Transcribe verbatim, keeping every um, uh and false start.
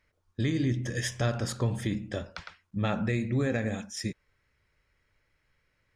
Lilith è stata sconfitta, ma dei due ragazzi